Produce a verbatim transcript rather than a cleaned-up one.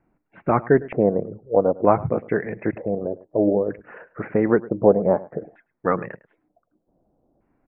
Stockard Channing won a Blockbuster Entertainment Award for Favorite Supporting Actress, Romance.